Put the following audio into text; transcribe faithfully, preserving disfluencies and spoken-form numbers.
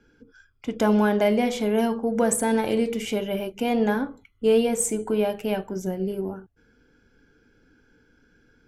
Tutamwandalia sherehe kubwa sana ili tusherehekee na yeye siku yake ya kuzaliwa.